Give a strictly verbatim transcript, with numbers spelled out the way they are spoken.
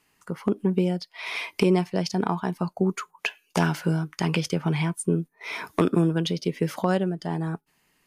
gefunden wird, den er vielleicht dann auch einfach gut tut. Dafür danke ich dir von Herzen und nun wünsche ich dir viel Freude mit deiner